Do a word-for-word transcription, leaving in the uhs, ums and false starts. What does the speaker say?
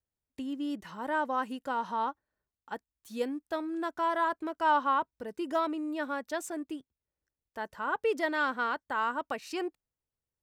टी.वी.धारावाहिकाः अत्यन्तं नकारात्मकाः प्रतिगामिन्यः च सन्ति, तथापि जनाः ताः पश्यन्ति।